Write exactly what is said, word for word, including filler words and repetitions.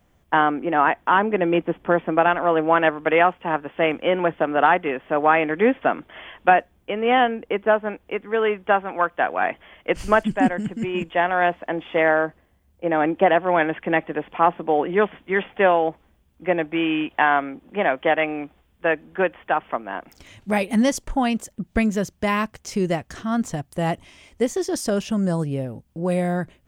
um, you know, I, I'm going to meet this person, but I don't really want everybody else to have the same in with them that I do, so why introduce them? But in the end, it doesn't. It really doesn't work that way. It's much better to be generous and share, you know, and get everyone as connected as possible. You're you're still going to be, um, you know, getting the good stuff from that. Right. And this point brings us back to that concept that this is a social milieu where